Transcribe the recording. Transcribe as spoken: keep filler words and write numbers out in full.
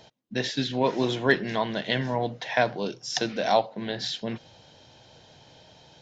"This is what was written on the emerald tablet," said the alchemist when